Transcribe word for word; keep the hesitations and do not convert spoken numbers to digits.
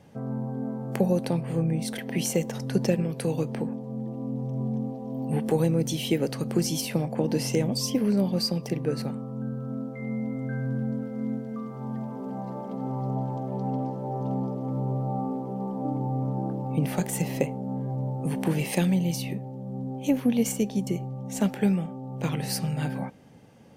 pour autant que vos muscles puissent être totalement au repos. Vous pourrez modifier votre position en cours de séance si vous en ressentez le besoin. Une fois que c'est fait, vous pouvez fermer les yeux et vous laisser guider simplement par le son de ma voix.